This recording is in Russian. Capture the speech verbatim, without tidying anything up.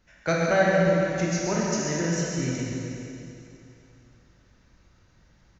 Как правильно переключить скорости на велосипеде?